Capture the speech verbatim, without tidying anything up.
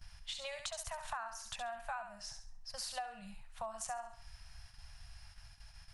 She knew just how fast to turn for others, so slowly for herself.